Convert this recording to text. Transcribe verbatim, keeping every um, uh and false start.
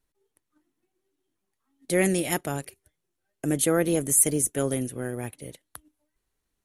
During the epoch, a majority of the city's buildings were erected.